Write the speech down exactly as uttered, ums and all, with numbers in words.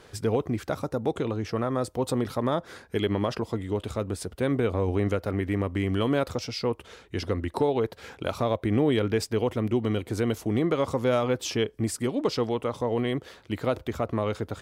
שדרות נפתחת הבוקר לראשונה מאז פרוץ המלחמה, אלה ממש לא חגיגות אחד בספטמבר, ההורים והתלמידים מביעים לא מעט חששות, יש גם ביקורת. לאחר הפינוי, ילדי שדרות למדו במרכזי מפונים ברחבי הארץ שנסגרו בשבועות האחרונים לקראת פתיחת מערכת החינוך.